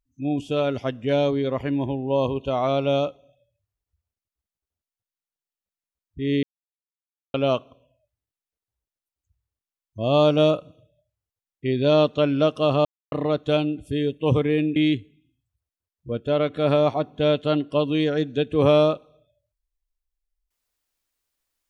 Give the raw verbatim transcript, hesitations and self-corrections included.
موسى الحجاوي رحمه الله تعالى في الطلاق قال: إذا طلقها مرة في طهر وتركها حتى تنقضي عدتها